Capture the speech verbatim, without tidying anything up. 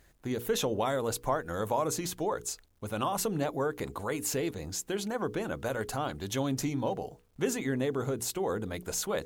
the official wireless partner of Odyssey Sports. With an awesome network and great savings, there's never been a better time to join T-Mobile. Visit your neighborhood store to make the switch